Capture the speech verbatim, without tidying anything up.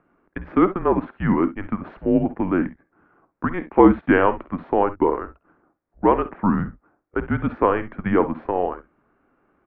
Insert another skewer into the small of the leg. Bring it close down to the side bone. Run it through and do the same to the other side.